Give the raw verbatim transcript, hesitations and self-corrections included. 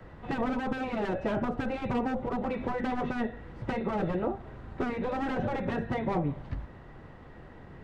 চার পাঁচটা দিয়েই পাবো পুরোপুরি ফুলটা বসে স্পেন্ড করার জন্য। তো এটা আমার আসলে বেস্ট টাইম ফর মি।